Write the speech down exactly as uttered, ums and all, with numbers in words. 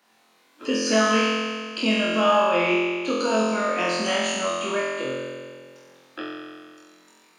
Tselik Kinevawe took over as national director.